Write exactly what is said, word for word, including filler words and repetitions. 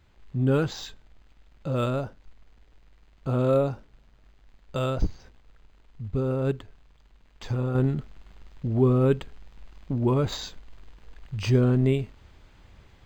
nurse, er, er, earth, bird, turn, word, worse, journey,